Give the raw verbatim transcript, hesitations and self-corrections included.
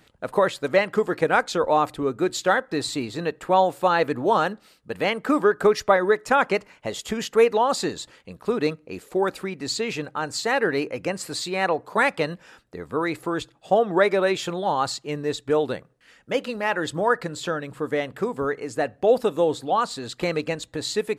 Of course, the Vancouver Canucks are off to a good start this season at twelve five and one, but Vancouver, coached by Rick Tocchet, has two straight losses, including a four three decision on Saturday against the Seattle Kraken, their very first home regulation loss in this building. Making matters more concerning for Vancouver is that both of those losses came against Pacific